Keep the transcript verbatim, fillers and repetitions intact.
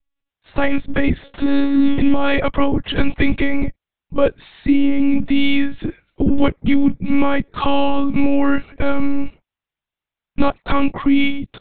science-based in my approach and thinking, but seeing these, what you might call more, um, not concrete